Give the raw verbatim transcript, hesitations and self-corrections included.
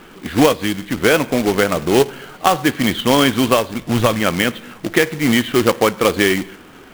Juazeiro tiveram com o governador, as definições, os, os alinhamentos. O que é que de início o senhor já pode trazer aí